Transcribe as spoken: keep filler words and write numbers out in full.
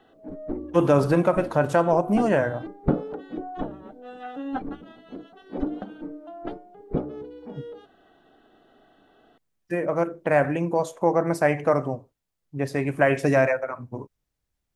तो दस दिन का फिर खर्चा बहुत नहीं हो जाएगा? तो अगर ट्रैवलिंग कॉस्ट को अगर मैं साइड कर दूं, जैसे कि फ्लाइट से जा रहे हैं अगर हमको,